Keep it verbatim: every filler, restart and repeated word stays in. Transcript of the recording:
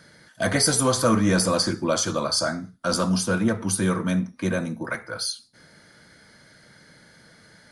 Aquestes dues teories de la circulació de la sang es demostraria posteriorment que eren incorrectes.